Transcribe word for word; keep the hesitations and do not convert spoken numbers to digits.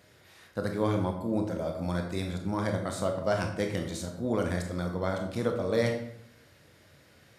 Tätäkin ohjelmaa kuuntelee aika monet ihmiset. Mä oon heidän kanssa aika vähän tekemisissä ja kuulen heistä melko vähän. Jos mä kirjoitan lehden,